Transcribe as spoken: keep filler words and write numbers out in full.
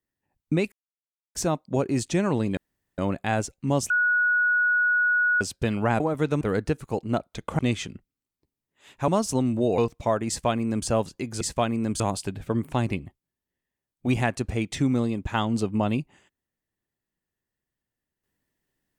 makes up what is generally known as Muslim. Has been rather, however, they're a difficult nut to crack nation. How Muslim war, both parties finding themselves exhausted, finding them exhausted from fighting. We had to pay two million pounds of money